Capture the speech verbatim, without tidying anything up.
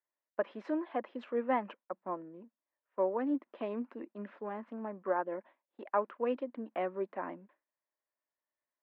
But he soon had his revenge upon me, for when it came to influencing my brother he outwitted me every time.